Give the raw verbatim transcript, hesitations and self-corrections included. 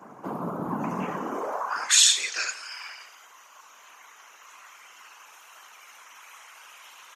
I see that.